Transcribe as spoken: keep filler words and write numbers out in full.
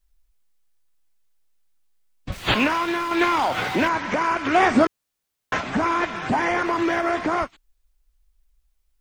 No, no, no, not God bless America. God damn America.